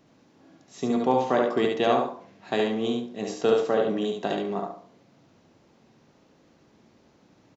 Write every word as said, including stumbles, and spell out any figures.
Singapore Fried Kway Tiao, Hae Mee and Stir Fried Mee Tai Mak